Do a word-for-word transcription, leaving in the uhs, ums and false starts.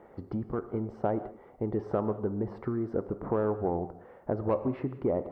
deeper insight into some of the mysteries of the prayer world as what we should get